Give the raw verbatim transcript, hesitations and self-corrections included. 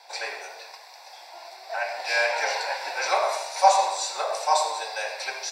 Cleveland. And uh, just, there's a lot of fossils, a lot of fossils in the cliffs.